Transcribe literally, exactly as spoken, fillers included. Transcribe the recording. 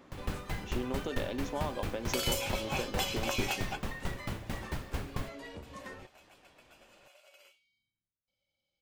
She noted that at least one of the offences was committed in the train station.